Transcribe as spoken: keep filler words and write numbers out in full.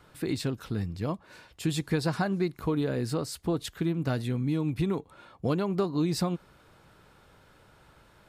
페이셜 클렌저, 주식회사 한빛코리아에서 스포츠크림 다지오 미용 비누, 원형덕 의성